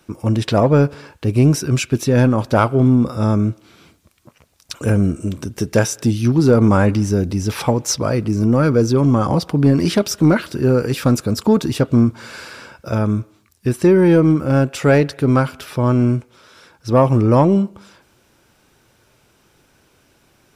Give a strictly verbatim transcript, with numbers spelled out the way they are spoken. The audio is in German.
Und ich glaube, da ging es im Speziellen auch darum, ähm, ähm, dass die User mal diese diese V zwei, diese neue Version mal ausprobieren. Ich habe es gemacht, ich fand es ganz gut. Ich habe ein ähm, Ethereum-Trade äh, gemacht von, es war auch ein Long,